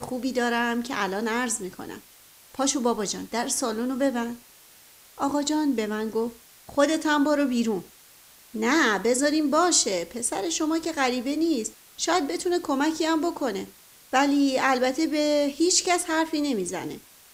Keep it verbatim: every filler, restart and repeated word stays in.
خوبی دارم که الان عرض میکنم. پاشو بابا جان، در سالن رو ببند. آقا جان به من گفت خودت هم برو بیرون. نه بذاریم باشه، پسر شما که غریبه نیست، شاید بتونه کمکی هم بکنه، ولی البته به هیچ کس حرفی نمیزنه.